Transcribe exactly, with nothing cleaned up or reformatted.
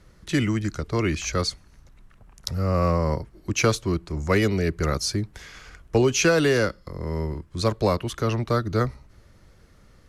Те люди, которые сейчас э, участвуют в военной операции, получали э, зарплату, скажем так, да,